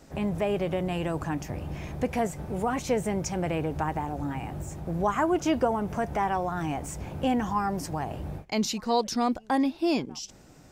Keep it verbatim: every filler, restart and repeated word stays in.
invaded a NATO country because Russia's intimidated by that alliance. Why would you go and put that alliance in harm's way? And she called Trump unhinged.